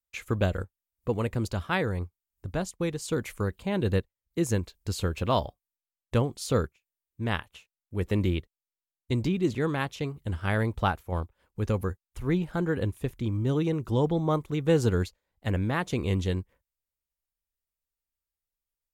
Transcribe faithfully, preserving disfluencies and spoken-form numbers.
for better. But when it comes to hiring, the best way to search for a candidate isn't to search at all. Don't search, match with Indeed. Indeed is your matching and hiring platform with over three hundred fifty million global monthly visitors and a matching engine